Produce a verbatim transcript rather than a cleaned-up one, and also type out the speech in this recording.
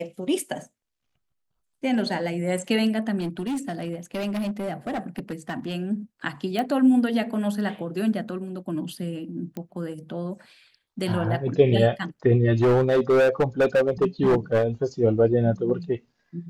turistas. O sea, la idea es que venga también turistas, la idea es que venga gente de afuera, porque pues también aquí ya todo el mundo ya conoce el acordeón, ya todo el mundo conoce un poco de todo, de lo de Ah, la y cultura del tenía, canto. tenía yo una idea completamente equivocada del Festival Vallenato porque